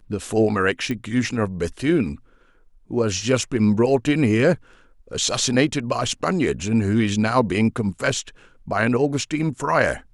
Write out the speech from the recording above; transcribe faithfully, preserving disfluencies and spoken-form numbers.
the former executioner of Bethune, who has just been brought in here, assassinated by Spaniards, and who is now being confessed by an Augustine friar.